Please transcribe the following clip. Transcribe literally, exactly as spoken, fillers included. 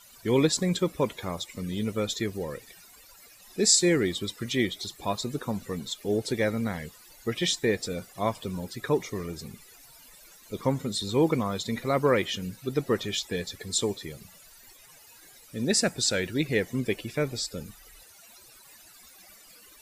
You're listening to a podcast from the University of Warwick. This series was produced as part of the conference All Together Now, British Theatre After Multiculturalism. The conference is organised in collaboration with the British Theatre Consortium. In this episode we hear from Vicky Featherstone.